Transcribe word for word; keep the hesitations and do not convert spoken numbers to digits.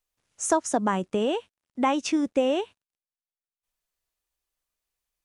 ซกสบายเต้ได้ชื่อเต้